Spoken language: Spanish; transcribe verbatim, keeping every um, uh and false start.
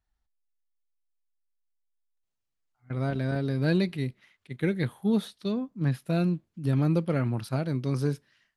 A ver, dale, dale, dale, que, que creo que justo me están llamando para almorzar, entonces